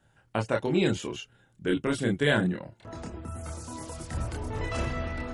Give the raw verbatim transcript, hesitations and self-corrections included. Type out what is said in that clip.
hasta comienzos del presente año.